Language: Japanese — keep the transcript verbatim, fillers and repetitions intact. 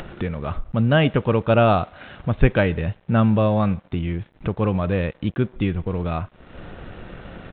っていうのが、まあ、ないところから、まあ、世界でナンバーワンっていうところまで行くっていうところが